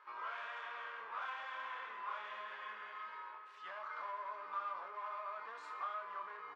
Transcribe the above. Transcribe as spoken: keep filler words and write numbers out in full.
Fier comme un roi d'Espagne.